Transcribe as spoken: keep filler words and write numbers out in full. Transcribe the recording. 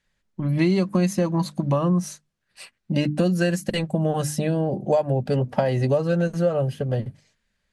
Vi, eu conheci alguns cubanos e todos eles têm em comum assim o, o amor pelo país, igual os venezuelanos também.